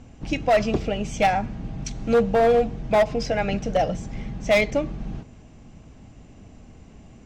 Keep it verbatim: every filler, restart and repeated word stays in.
que pode influenciar no bom ou mau funcionamento delas, certo?